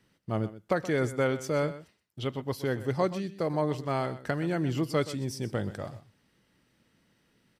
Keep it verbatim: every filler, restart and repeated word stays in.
Mamy takie S D L C, że po prostu jak wychodzi, to można kamieniami rzucać i nic nie pęka.